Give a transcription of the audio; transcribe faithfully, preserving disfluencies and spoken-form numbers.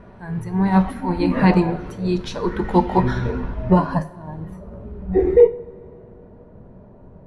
basanzemo yapfuye hari imiti yica udukoko bahasanze